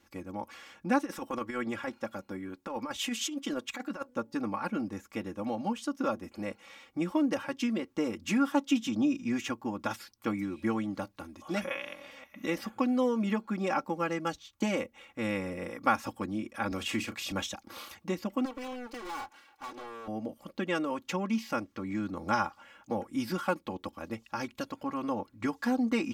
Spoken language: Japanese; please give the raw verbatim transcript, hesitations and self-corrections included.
けれども、なぜそこの病院に入ったかというと、まあ、出身地の近くだったっていうのもあるんですけれども、もう一つはですね、日本で初めてじゅうはちじに夕食を出すという病院だったんですね。でそこの魅力に憧れまして、えーまあ、そこにあの就職しました。でそこの病院ではあのもう本当にあの調理師さんというのがもう伊豆半島とかね、ああいったところの旅館で